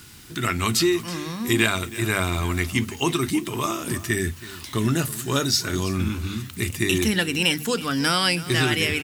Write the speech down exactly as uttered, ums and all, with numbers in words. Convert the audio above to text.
Pero anoche uh-huh. era era un equipo, otro equipo, va, este, con una fuerza, con uh-huh. este. Esto es lo que tiene el fútbol, ¿no? Esta variabilidad.